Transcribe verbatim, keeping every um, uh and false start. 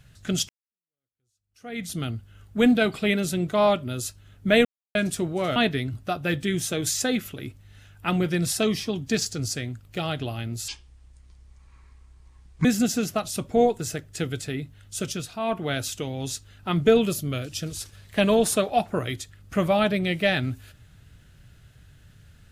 construction workers, tradesmen, window cleaners and gardeners may return to work, providing that they do so safely and within social distancing guidelines. Businesses that support this activity, such as hardware stores and builders merchants, can also operate, providing again